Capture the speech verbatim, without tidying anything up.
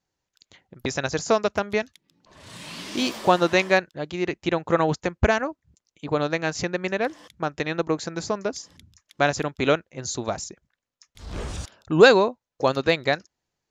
Empiezan a hacer sondas también. Y cuando tengan, aquí tira un cronobús temprano. Y cuando tengan cien de mineral, manteniendo producción de sondas, van a hacer un pilón en su base. Luego, cuando tengan